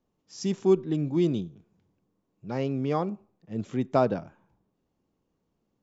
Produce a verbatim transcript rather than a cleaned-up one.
Seafood Linguine Naengmyeon and Fritada